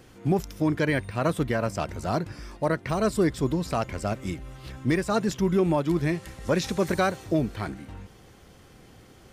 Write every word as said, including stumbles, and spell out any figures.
मुफ्त फोन करें अठारह सौ ग्यारह सात हजार और अठारह सौ एक सौ दो सात हजार एक। मेरे साथ स्टूडियो मौजूद हैं वरिष्ठ पत्रकार ओम थानवी।